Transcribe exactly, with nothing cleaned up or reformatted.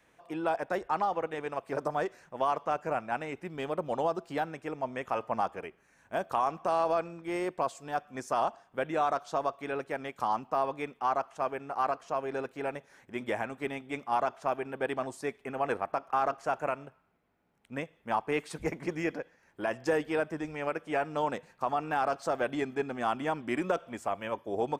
ඉල්ලා ඇතයි අනාවරණය වෙනවා කියලා තමයි වාර්තා කරන්නේ. අනේ ඉතින් මේවට මොනවද කියන්නේ කියලා මම මේ කල්පනා කරේ. කාන්තාවන්ගේ ප්‍රශ්නයක් නිසා වැඩි ආරක්ෂාවක් කියලා කියන්නේ කාන්තාවගෙන් ආරක්ෂා වෙන්න ආරක්ෂාව වෙලලා කියලානේ. ඉතින් ගැහණු කෙනෙක්ගෙන් ආරක්ෂා වෙන්න බැරි මිනිස්සෙක් එනවනේ රටක් ආරක්ෂා කරන්න. නේ මේ අපේක්ෂකයෙක් විදියට ලැජ්ජයි කියලාත් ඉතින් මේවට කියන්න ඕනේ. කමන්නේ ආරක්ෂා වැඩියෙන් දෙන්න මේ අනියම් බිරිඳක් නිසා මේවා කොහොම